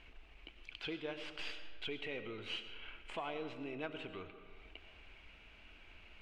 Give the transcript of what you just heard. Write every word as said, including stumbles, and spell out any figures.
Three desks, three tables, files and the inevitable